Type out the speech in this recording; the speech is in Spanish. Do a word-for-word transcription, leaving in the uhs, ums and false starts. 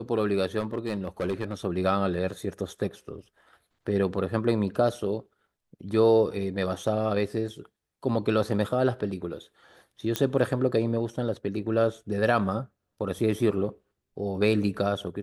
por obligación porque en los colegios nos obligaban a leer ciertos textos. Pero, por ejemplo, en mi caso, yo eh, me basaba a veces como que lo asemejaba a las películas. Si yo sé, por ejemplo, que a mí me gustan las películas de drama, por así decirlo, o bélicas, o qué